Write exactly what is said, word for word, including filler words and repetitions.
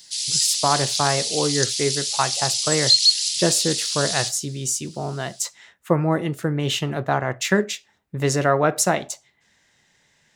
Spotify, or your favorite podcast player. Just search for F C B C Walnut. For more information about our church, visit our website.